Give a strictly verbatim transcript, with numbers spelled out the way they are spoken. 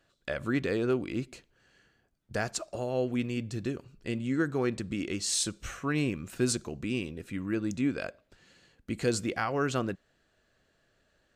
every day of the week. That's all we need to do. And you're going to be a supreme physical being if you really do that. Because the hours on the